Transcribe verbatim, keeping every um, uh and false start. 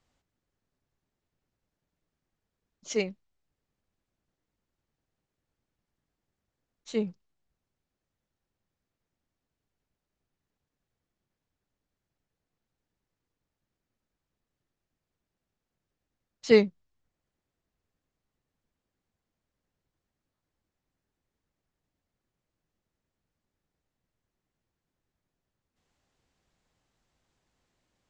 Sim, sim. Sim.